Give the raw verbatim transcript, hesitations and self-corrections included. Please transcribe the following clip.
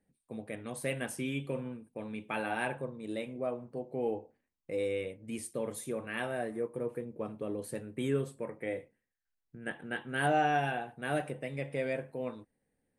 como que no sé, nací con, con mi paladar, con mi lengua un poco eh, distorsionada, yo creo que en cuanto a los sentidos, porque na- na- nada, nada que tenga que ver con